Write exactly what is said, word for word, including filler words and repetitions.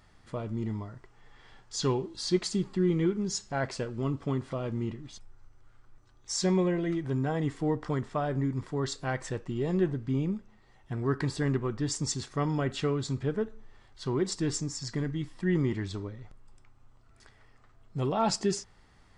five meter mark. So sixty-three newtons acts at one point five meters. Similarly, the ninety-four point five newton force acts at the end of the beam, and we're concerned about distances from my chosen pivot, so its distance is going to be three meters away. The last distance